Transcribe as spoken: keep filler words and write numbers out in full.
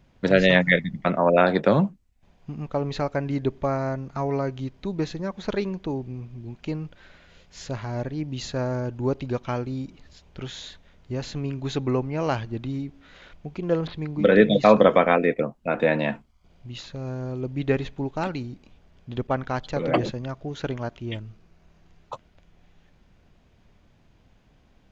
Misalnya Misal yang kayak di depan aula gitu. mm, kalau misalkan di depan aula gitu biasanya aku sering tuh mungkin sehari bisa dua tiga kali terus ya seminggu sebelumnya lah jadi mungkin dalam seminggu itu Berarti total bisa berapa kali tuh latihannya? bisa lebih dari sepuluh kali di depan kaca tuh Sepuluh kali. biasanya aku sering latihan.